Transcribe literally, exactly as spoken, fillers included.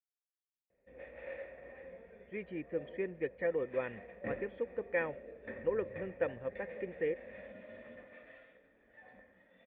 Duy trì thường xuyên việc trao đổi đoàn và tiếp xúc cấp cao, nỗ lực nâng tầm hợp tác kinh tế